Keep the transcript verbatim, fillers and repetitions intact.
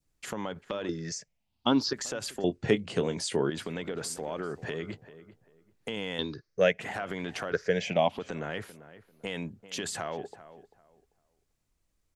from my buddies unsuccessful pig killing stories when they go to slaughter a pig and like having to try to finish it off with a knife, and just how